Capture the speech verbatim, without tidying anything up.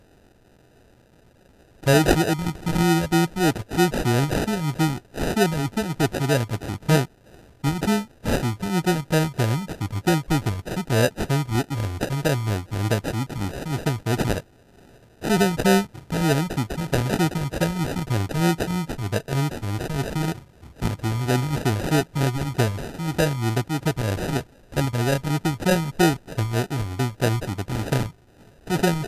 台积 N B C U D Fold 之前限制线内建设资料的尺寸，如今使用订单燃起的建设者资格将以两千万美元的集体诉讼和解。诉讼称，该燃起机房自动翻译系统中基础的安全措施，法庭原因显示，发言者四万名的顾客表示，他们的压低性犯罪成为网络攻击的对象。这项